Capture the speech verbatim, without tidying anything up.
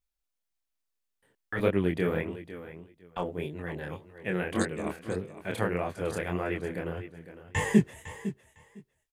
We're literally doing Halloween right now, and then I turned it off. 'cause I turned it off because I was like, I'm not even gonna.